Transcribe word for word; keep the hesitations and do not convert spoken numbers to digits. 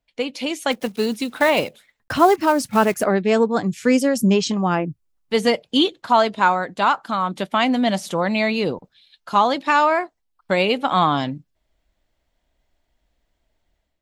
They taste like the foods you crave. Caulipower's products are available in freezers nationwide. Visit eat caulipower dot com to find them in a store near you. Caulipower, crave on.